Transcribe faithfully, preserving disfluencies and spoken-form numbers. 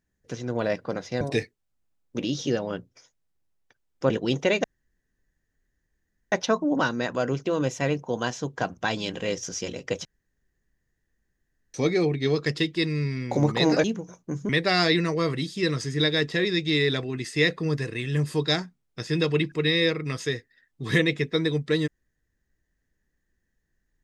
Está haciendo como la desconocida, como Te- brígida, weón. Por el Winter he cachado como más. me- por último me salen como más sus campañas en redes sociales, ¿cachai? Fue que porque vos cacháis que Como en es como un Meta, tipo. Ujú. Meta hay una web brígida, no sé si la cacháis, de que la publicidad es como terrible enfocada, haciendo por ir poner, no sé, weones que están de cumpleaños